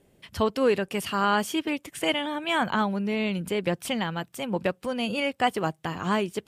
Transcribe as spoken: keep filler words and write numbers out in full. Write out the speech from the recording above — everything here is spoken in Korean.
저도 이렇게 사십 일 특세를 하면 아 오늘 이제 며칠 남았지 뭐 몇 분의 일까지 왔다. 아 이제